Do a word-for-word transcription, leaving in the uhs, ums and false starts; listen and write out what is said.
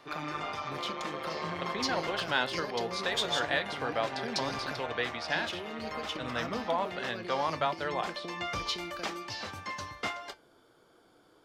The female bushmaster will stay with her eggs for about two months until the babies hatch, and then they move off and go on about their lives.